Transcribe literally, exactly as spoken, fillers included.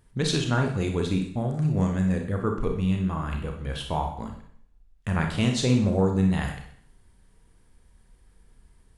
Missus Knightley was the only woman that ever put me in mind of Miss Falkland, and I can't say more than that.